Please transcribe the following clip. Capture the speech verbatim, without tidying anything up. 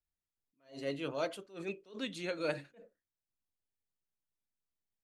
Mas Red Hot eu tô ouvindo todo dia agora.